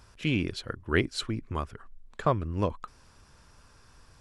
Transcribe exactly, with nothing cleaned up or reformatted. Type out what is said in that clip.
She is our great sweet mother. Come and look."